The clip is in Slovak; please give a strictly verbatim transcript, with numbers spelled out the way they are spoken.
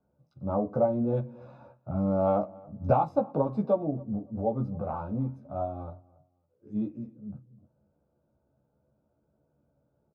na Ukrajine. Dá sa proti tomu vôbec brániť?